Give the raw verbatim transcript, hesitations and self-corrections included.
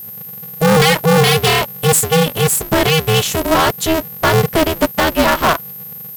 उन्हें उन्हें गै इसगी इस ब'रे दी शुरुआत च बंद करी दित्ता गेआ हा।